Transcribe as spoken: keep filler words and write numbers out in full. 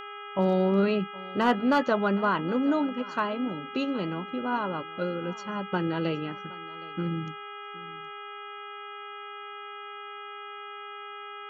โอ้ยน่าน่าจะหวานหวานนุ่มๆคล้ายๆหมูปิ้งเลยเนาะพี่ว่าแบบเออรสชาติมันอะไรเงี้ยค่ะอืม